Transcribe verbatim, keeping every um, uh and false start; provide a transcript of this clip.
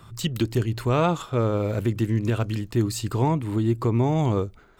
type de territoire, euh, avec des vulnérabilités aussi grandes, vous voyez comment euh,